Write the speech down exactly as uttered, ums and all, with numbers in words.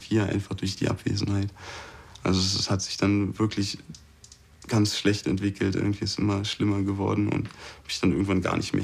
vier einfach durch die Abwesenheit. Also es hat sich dann wirklich ganz schlecht entwickelt. Irgendwie ist es immer schlimmer geworden und mich dann irgendwann gar nicht mehr